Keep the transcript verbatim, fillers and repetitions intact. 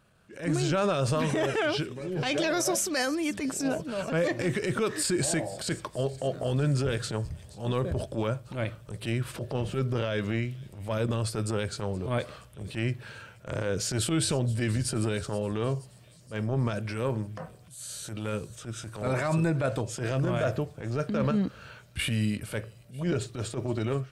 Exigeant oui. dans le sens... Je... Avec les ressources humaines, il est exigeant. Ben, écoute, c'est, c'est, c'est qu'on on, on a une direction. On a un pourquoi. Ouais. OK? Il faut continuer de driver vers dans cette direction-là. Ouais. OK? Euh, c'est sûr, si on dévie de cette direction-là, ben moi, ma job, c'est de la... C'est, c'est ramener le bateau. C'est ramener ouais. le bateau, exactement. Mm-hmm. Puis, fait oui, de, de ce côté-là,